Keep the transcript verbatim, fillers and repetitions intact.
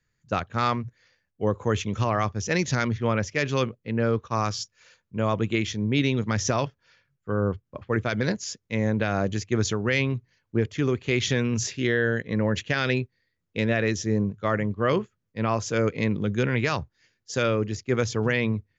dot com. Or, of course, you can call our office anytime if you want to schedule a no-cost, no-obligation meeting with myself for about forty-five minutes. And uh, just give us a ring. We have two locations here in Orange County, and that is in Garden Grove and also in Laguna Niguel. So just give us a ring